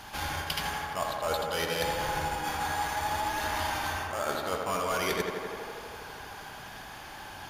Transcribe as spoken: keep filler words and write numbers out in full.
Not supposed to be there. Right, let's go find a way to get it.